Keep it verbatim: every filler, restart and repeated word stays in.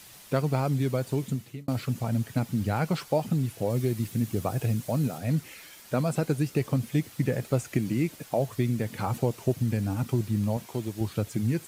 Darüber haben wir bei Zurück zum Thema schon vor einem knappen Jahr gesprochen. Die Folge, die findet ihr weiterhin online. Damals hatte sich der Konflikt wieder etwas gelegt, auch wegen der KFOR-Truppen der NATO, die im Nordkosovo stationiert